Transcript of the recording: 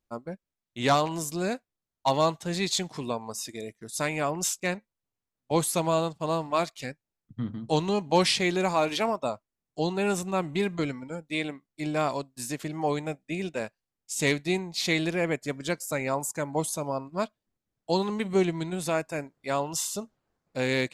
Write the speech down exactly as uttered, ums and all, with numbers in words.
abi. Yalnızlığı avantajı için kullanması gerekiyor. Sen yalnızken, boş zamanın falan varken Hı hı. onu boş şeylere harcama da onun en azından bir bölümünü diyelim illa o dizi filmi oyuna değil de sevdiğin şeyleri evet yapacaksan yalnızken boş zamanın var. Onun bir bölümünü zaten yalnızsın. eee,